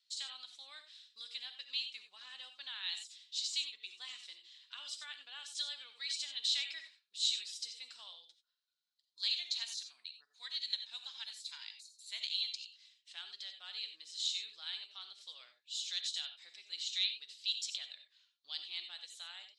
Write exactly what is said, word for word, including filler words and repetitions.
Out on the floor, looking up at me through wide open eyes. She seemed to be laughing. I was frightened, but I was still able to reach down and shake her. She was stiff and cold. Later testimony, reported in the Pocahontas Times, said Andy found the dead body of Missus Shue lying upon the floor, stretched out perfectly straight with feet together, one hand by the side,